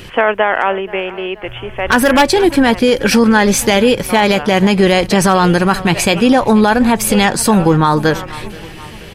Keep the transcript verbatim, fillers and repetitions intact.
Sardar Ali Beyli, Azərbaycan hökuməti jurnalistləri fəaliyyətlərinə görə cəzalandırmaq məqsədi ilə onların həbsinə son qoymalıdır.